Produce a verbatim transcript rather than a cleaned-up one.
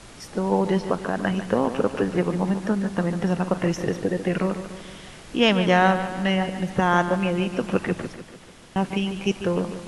Historias bacanas y todo, pero pues llegó el momento donde también empezaron a contar historias pues, de terror. Y ahí me ya me, me está dando miedito porque pues una finca y todo.